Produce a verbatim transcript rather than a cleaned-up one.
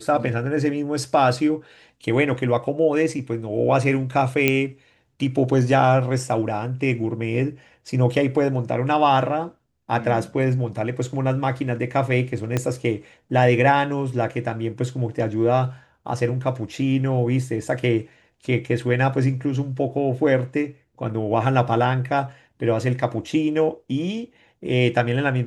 estaba pensando en ese mismo espacio, que bueno, que lo acomodes y pues no va a ser un café tipo pues ya restaurante, gourmet, sino que ahí puedes montar una barra, atrás Mm. puedes montarle pues como unas máquinas de café, que son estas que, la de granos, la que también pues como te ayuda a hacer un capuchino, ¿viste? Esta que, que, que suena pues incluso un poco fuerte cuando bajan la palanca, pero hace el capuchino y eh, también en la misma